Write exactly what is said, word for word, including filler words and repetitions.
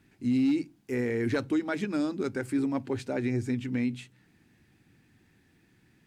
E é, eu já estou imaginando, até fiz uma postagem recentemente,